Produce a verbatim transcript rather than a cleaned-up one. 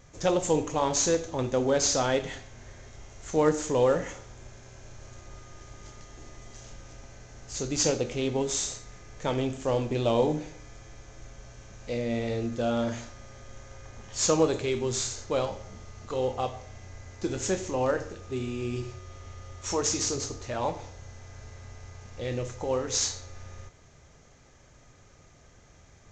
telephone closet on the west side, fourth floor. So these are the cables coming from below, and uh, some of the cables, well, go up to the fifth floor, the Four Seasons Hotel. And of course